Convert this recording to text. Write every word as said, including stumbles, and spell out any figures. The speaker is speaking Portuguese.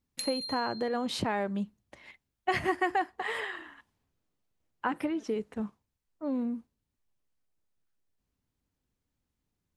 Enfeitada, ela é um charme. Acredito. Hum.